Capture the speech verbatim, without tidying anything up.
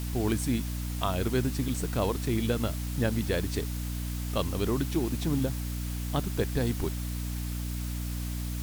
Policy Ayurveda ചികിത്സ cover ചെയ്യില്ലെന്നാ ഞാൻ വിചാരിച്ചേ. തന്നവരോട് ചോദിച്ചുമില്ല. അത് തെറ്റായിപ്പോയി.